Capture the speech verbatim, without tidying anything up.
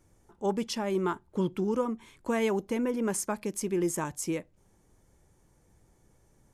običajima, kulturom koja je u temeljima svake civilizacije.